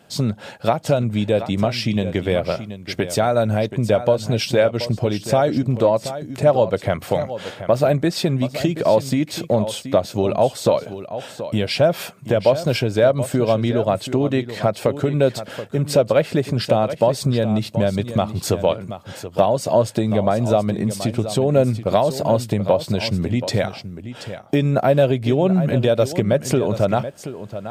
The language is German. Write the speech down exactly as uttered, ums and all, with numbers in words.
rattern wieder die Maschinengewehre. Spezialeinheiten der bosnisch-serbischen Polizei üben dort Terrorbekämpfung, was ein bisschen wie Krieg aussieht und das wohl auch soll. Ihr Chef, der bosnische Serbenführer Milorad Dodik, hat verkündet, im zerbrechlichen Staat Bosnien nicht mehr mitmachen zu wollen. Raus aus den gemeinsamen Institutionen, raus aus dem bosnischen Militär. In einer Region, in der das Gemetzel unter